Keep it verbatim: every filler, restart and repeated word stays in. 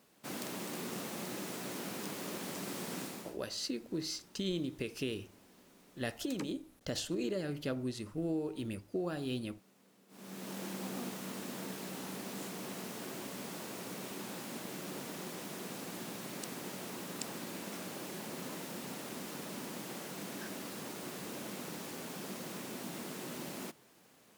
wa siku sitini pekee, lakini taswira ya uchaguzi huo imekuwa yenye